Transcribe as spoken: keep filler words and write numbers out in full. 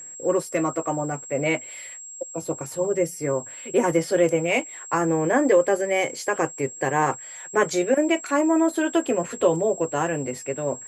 おろす手間とかもなくてね。そっかそっか、そうですよ。いや、で、それでね、あの、なんでお尋ねしたかって言ったら、まあ自分で買い物するときもふと思うことあるんですけど、